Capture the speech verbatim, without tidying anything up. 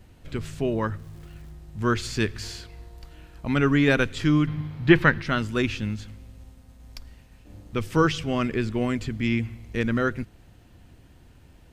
to four, verse six. I'm going to read out of two different translations. The first one is going to be in American.